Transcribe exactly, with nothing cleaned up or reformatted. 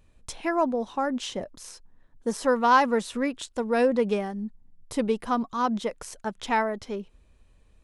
terrible hardships, the survivors reached the road again to become objects of charity.